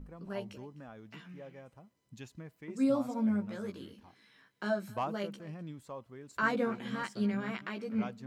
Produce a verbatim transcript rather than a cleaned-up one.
like um, real vulnerability of like I don't have, you know, I, I didn't